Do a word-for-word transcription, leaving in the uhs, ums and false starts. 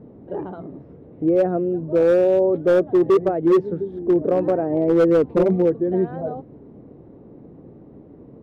ये हम दो दो टूटी भाजी स्कूटरों पर आए हैं, ये देखें।